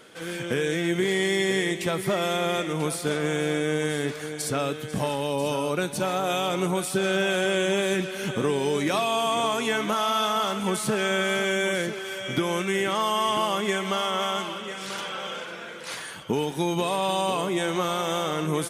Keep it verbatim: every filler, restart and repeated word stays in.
ای بی کفن حسین، صد پاره تن حسین، رویای من حسین، دنیای من، عقبای من حسین.